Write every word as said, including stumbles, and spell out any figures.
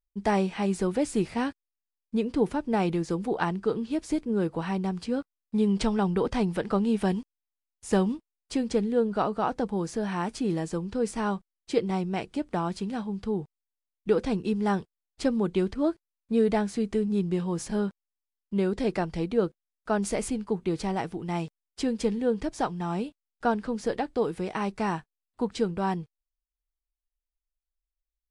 tay hay dấu vết gì khác. Những thủ pháp này đều giống vụ án cưỡng hiếp giết người của hai năm trước, nhưng trong lòng Đỗ Thành vẫn có nghi vấn. Giống, Trương Chấn Lương gõ gõ tập hồ sơ, há chỉ là giống thôi sao, chuyện này mẹ kiếp đó chính là hung thủ. Đỗ Thành im lặng, châm một điếu thuốc, như đang suy tư nhìn bìa hồ sơ. Nếu thầy cảm thấy được, con sẽ xin cục điều tra lại vụ này. Trương Chấn Lương thấp giọng nói, con không sợ đắc tội với ai cả, cục trưởng Đoàn.